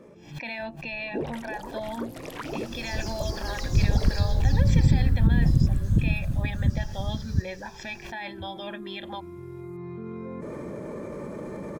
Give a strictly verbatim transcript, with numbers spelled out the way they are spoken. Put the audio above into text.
Creo que un rato eh, quiere algo, otro rato quiere otro. Tal vez ese sea el tema de su salud que obviamente a todos les afecta el no dormir, no.